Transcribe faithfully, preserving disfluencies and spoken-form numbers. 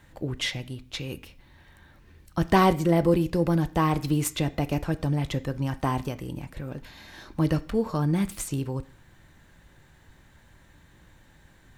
Útsegítség. A tárgy leborítóban a tárgyvízcseppeket hagytam lecsöpögni a tárgyedényekről, majd a puha, nedvszívó